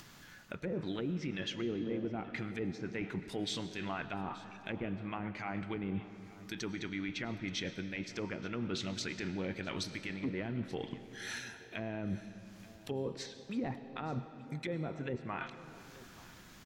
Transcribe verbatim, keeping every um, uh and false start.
a bit of laziness, really. They were that convinced that they could pull something like that against Mankind winning the W W E Championship and they'd still get the numbers, and obviously it didn't work, and that was the beginning of the end for them. Um, but yeah, um, going back to this match,